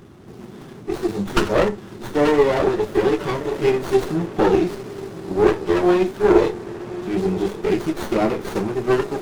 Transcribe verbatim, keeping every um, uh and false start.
This is in two-part. Started out with a fairly complicated system of pulleys, worked their way through it, using just basic static semi-vertical